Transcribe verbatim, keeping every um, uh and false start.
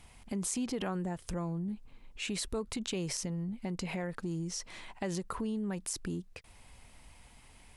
And seated on that throne, she spoke to Jason and to Heracles as a queen might speak.